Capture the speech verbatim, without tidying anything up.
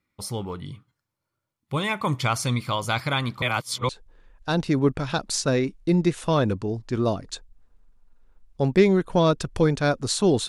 oslobodí. Po nejakom čase Michal zachráni Konrád, and he would perhaps say indefinable delight. On being required to point out the source